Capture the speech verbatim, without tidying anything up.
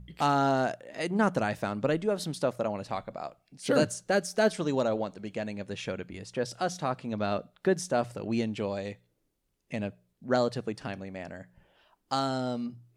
Uh, not that I found, but I do have some stuff that I want to talk about. So sure. that's that's that's really what I want the beginning of the show to be. It's just us talking about good stuff that we enjoy in a relatively timely manner. Um,